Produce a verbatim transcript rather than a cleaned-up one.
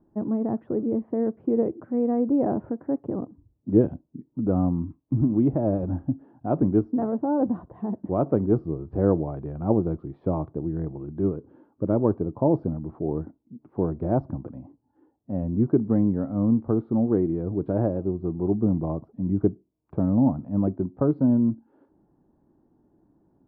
it might actually be a therapeutic, great idea for curriculum. Yeah. Um, we had, I think this... Never thought about that. Well, I think this was a terrible idea, and I was actually shocked that we were able to do it. But I worked at a call center before for a gas company, and you could bring your own personal radio, which I had. It was a little boombox, and you could turn it on. And, like, the person...